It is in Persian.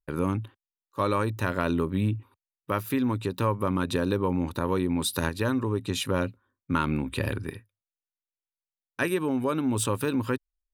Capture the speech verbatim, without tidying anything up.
گردان، کالاهای تقلبی و فیلم و کتاب و مجله با محتوای مستهجن رو به کشور ممنوع کرده. اگه به عنوان مسافر میخواید